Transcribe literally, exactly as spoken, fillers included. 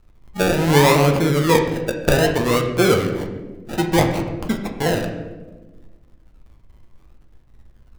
Then you are to look at that or do.